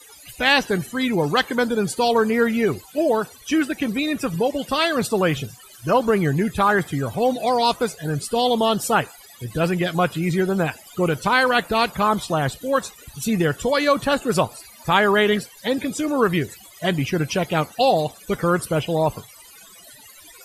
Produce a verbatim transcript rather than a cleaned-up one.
Fast and free to a recommended installer near you. Or choose the convenience of mobile tire installation. They'll bring your new tires to your home or office and install them on site. It doesn't get much easier than that. Go to TireRack.com slash sports to see their Toyo test results, tire ratings, and consumer reviews. And be sure to check out all the current special offers.